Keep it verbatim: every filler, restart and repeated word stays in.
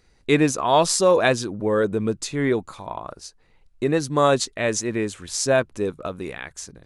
It is also, as it were, the material cause, inasmuch as it is receptive of the accident.